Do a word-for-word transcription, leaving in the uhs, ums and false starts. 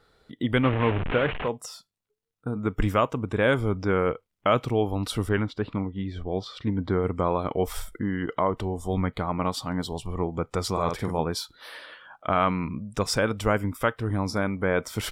Ik ben ervan overtuigd dat de private bedrijven de uitrol van surveillance technologie, zoals slimme deurbellen of uw auto vol met camera's hangen, zoals bijvoorbeeld bij Tesla het geval is, um, dat zij de driving factor gaan zijn bij het